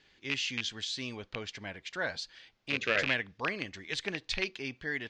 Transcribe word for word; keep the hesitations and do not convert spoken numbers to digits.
issues we're seeing with post-traumatic stress and right. traumatic brain injury. It's going to take a period of